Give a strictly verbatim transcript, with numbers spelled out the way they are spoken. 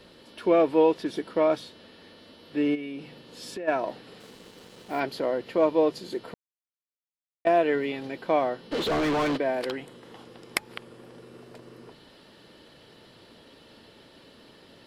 twelve volts is across the cell. I'm sorry, twelve volts is across the battery in the car. There's only one battery.